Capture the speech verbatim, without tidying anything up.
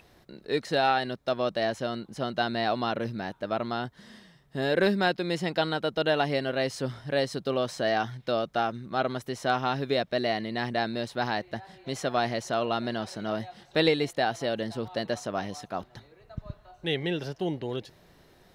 yksi ja ainut tavoite ja se on, se on tämä meidän oma ryhmä, että varmaan ryhmäytymisen kannalta todella hieno reissu, reissu tulossa ja tuota, varmasti saadaan hyviä pelejä, niin nähdään myös vähän, että missä vaiheessa ollaan menossa noin pelillisten asioiden suhteen tässä vaiheessa kautta. Niin, miltä se tuntuu nyt